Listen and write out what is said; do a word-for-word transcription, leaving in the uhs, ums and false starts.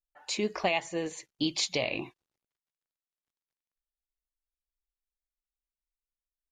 two classes each day.